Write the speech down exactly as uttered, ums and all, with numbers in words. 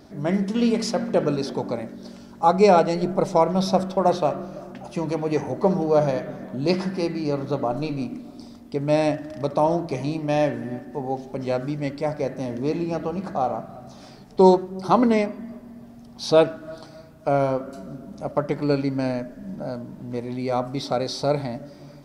Mentally acceptable इसको करें। आगे आ जाएं जी परफॉर्मेंस ऑफ, थोड़ा सा चूँकि मुझे हुक्म हुआ है लिख के भी और ज़बानी भी कि मैं बताऊं, कहीं मैं वो पंजाबी में क्या कहते हैं वेलियां तो नहीं खा रहा। तो हमने सर पर्टिकुलरली मैं आ, मेरे लिए आप भी सारे सर हैं,